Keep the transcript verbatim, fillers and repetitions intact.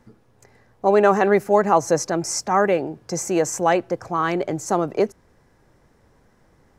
Well, we know Henry Ford Health System starting to see a slight decline in some of its